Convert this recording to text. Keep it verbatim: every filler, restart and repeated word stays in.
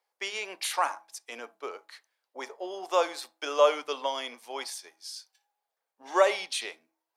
being trapped in a book with all those below-the-line voices, raging